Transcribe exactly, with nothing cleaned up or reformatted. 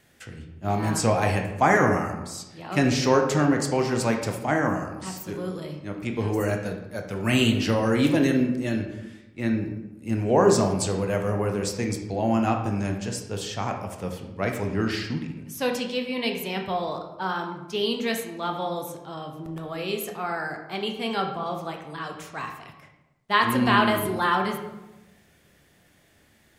Um, yeah. And so I had firearms. Yep. Can short-term exposures like to firearms? Absolutely. You know, people who were at the at the range, or even in in in in war zones or whatever, where there's things blowing up, and then just the shot of the rifle you're shooting. So to give you an example, um, dangerous levels of noise are anything above like loud traffic. That's mm. about as loud as